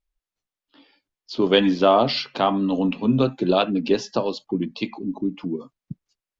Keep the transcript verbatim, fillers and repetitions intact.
Zur Vernissage kamen rund hundert geladene Gäste aus Politik und Kultur.